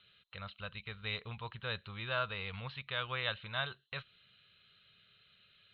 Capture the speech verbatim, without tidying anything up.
que nos platiques de un poquito de tu vida de música, güey. Al final es